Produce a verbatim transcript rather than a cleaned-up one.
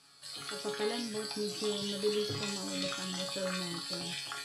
Kapag palambot, medyo mabilis kung maubos ang gasol natin.